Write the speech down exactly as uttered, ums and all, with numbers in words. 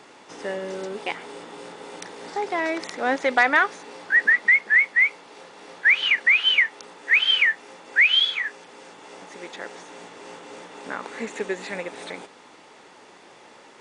So yeah. Bye guys. You want to say bye, Mouse? Let's see if he chirps. No, he's too busy trying to get the string.